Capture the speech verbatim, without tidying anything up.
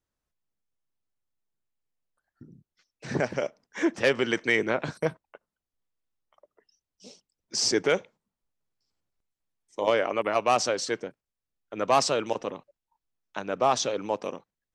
تحب الاثنين ها؟ الشتاء. صايع، انا بعشق الشتاء. انا بعشق المطره. انا بعشق المطره.